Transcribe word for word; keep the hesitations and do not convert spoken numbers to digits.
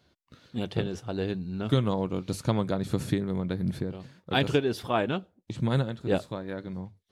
Ja, Tennishalle hinten, ne? Genau, das kann man gar nicht verfehlen, wenn man da hinfährt. Ja. Eintritt das, ist frei, ne? Ich meine, Eintritt ja. ist frei, ja, genau.